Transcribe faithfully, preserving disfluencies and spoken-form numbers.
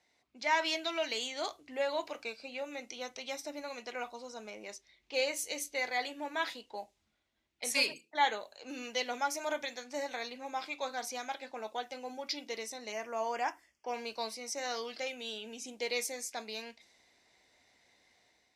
ya habiéndolo leído, luego, porque yo mentí, ya, te, ya estás viendo comentarios las cosas a medias, que es este realismo mágico. Entonces, sí. claro, de los máximos representantes del realismo mágico es García Márquez, con lo cual tengo mucho interés en leerlo ahora, con mi conciencia de adulta y mi, mis intereses también